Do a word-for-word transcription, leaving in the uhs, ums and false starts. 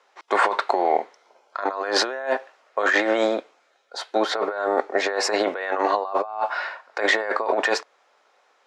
tu fotku analyzuje, oživí způsobem, že se hýbe jenom hlava, takže jako účast